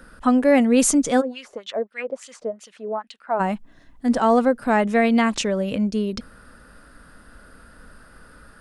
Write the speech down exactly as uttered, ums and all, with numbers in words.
Hunger and recent ill usage are great assistance if you want to cry, and Oliver cried very naturally indeed.